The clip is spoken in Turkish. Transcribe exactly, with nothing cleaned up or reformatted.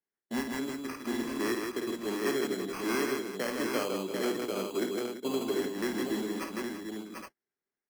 kendi sağlığımızı ön plana koyup bununla ilgili